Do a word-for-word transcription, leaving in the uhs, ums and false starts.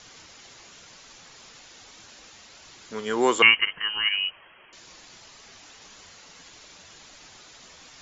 У него за...